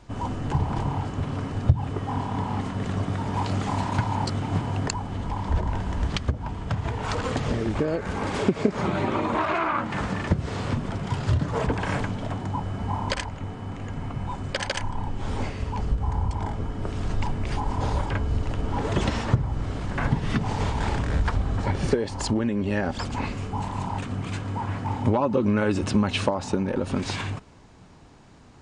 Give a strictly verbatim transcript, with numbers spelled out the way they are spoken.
There we go. First winning here. The wild dog knows it's much faster than the elephants.